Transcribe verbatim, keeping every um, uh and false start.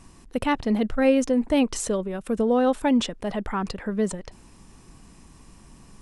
The captain had praised and thanked Sylvia for the loyal friendship that had prompted her visit.